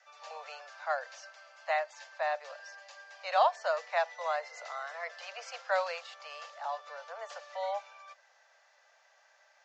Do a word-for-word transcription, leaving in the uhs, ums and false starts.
moving parts. That's fabulous. It also capitalizes on our D V C Pro H D algorithm. It's a full